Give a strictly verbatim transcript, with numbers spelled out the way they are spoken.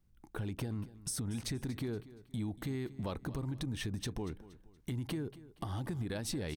കളിക്കാൻ Sunil ഛേത്രിക്ക് U K work permit നിഷേധിച്ചപ്പോൾ എനിക്ക് ആകെ നിരാശയായി.